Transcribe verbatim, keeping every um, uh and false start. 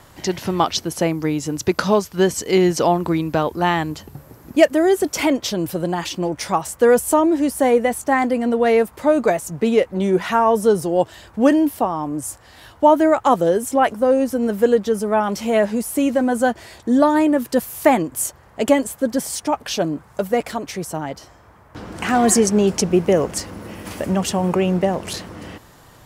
For much the same reasons, because this is on Greenbelt land. Yet there is a tension for the National Trust. There are some who say they're standing in the way of progress, be it new houses or wind farms, while there are others, like those in the villages around here, who see them as a line of defence against the destruction of their countryside. Houses need to be built, but not on Greenbelt.